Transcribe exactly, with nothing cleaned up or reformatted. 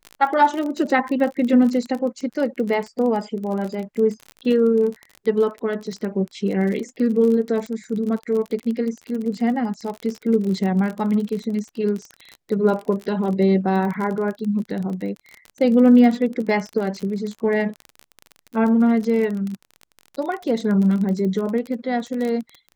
তারপর আসলে বুঝছো চাকরি বাকরির জন্য চেষ্টা করছি, তো একটু ব্যস্তও আছি বলা যায়, একটু স্কিল ডেভেলপ করার চেষ্টা করছি। আর স্কিল বললে তো আসলে শুধুমাত্র টেকনিক্যাল স্কিল বুঝায় না, সফট স্কিলও বুঝায়। আমার কমিউনিকেশন স্কিলস ডেভেলপ করতে হবে বা হার্ড ওয়ার্কিং হতে হবে, সেগুলো নিয়ে আসলে একটু ব্যস্ত আছি। বিশেষ করে আমার মনে হয় যে, তোমার কি আসলে মনে হয় যে জবের ক্ষেত্রে আসলে